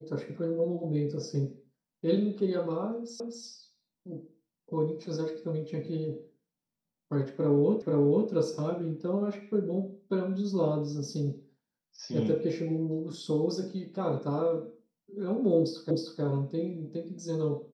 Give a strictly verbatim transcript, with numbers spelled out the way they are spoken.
acho que foi um bom momento, assim. Ele não queria mais, mas o Corinthians acho que também tinha que partir para outra, para outra, sabe? Então eu acho que foi bom para um dos lados, assim. Sim. Até porque chegou o Hugo Souza, que, cara, tá. É um monstro, cara, não tem, não tem o que dizer, não.